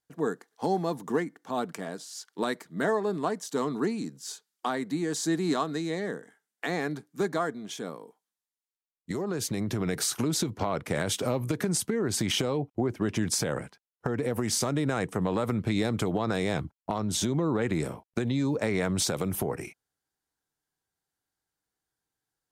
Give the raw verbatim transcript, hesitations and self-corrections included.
Network, home of great podcasts like Marilyn Lightstone Reads, Idea City on the Air, and The Garden Show. You're listening to an exclusive podcast of The Conspiracy Show with Richard Syrett. Heard every Sunday night from eleven p.m. to one a.m. on Zoomer Radio, the new A M seven forty.